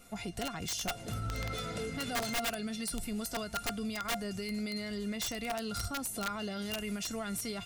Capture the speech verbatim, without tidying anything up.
محيط العيش. هذا ونظر المجلس في مستوى تقدم عدد من المشاريع الخاصة على غرار مشروع سياحي